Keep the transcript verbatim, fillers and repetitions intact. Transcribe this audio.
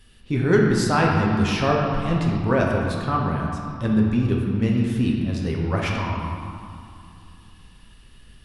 He heard beside him the sharp, panting breath of his comrades and the beat of many feet as they rushed on.